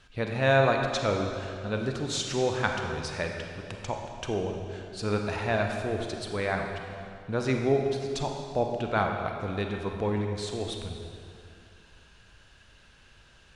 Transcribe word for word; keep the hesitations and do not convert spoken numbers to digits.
He had hair like tow, and a little straw hat on his head with the top torn, so that the hair forced its way out, and as he walked the top bobbed about like the lid of a boiling saucepan.